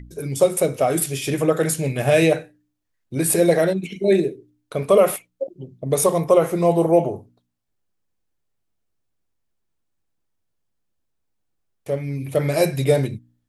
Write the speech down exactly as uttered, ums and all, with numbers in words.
المسلسل بتاع يوسف الشريف اللي هو كان اسمه النهايه، لسه قايل لك عليه من شويه. كان طالع فيه، بس هو كان طالع فيه ان هو دور روبوت. كان كان مأدي جامد.